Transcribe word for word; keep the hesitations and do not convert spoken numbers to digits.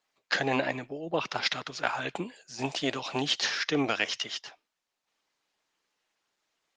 können einen Beobachterstatus erhalten, sind jedoch nicht stimmberechtigt.